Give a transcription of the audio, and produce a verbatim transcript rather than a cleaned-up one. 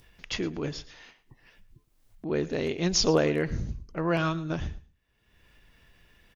tube with with a insulator around the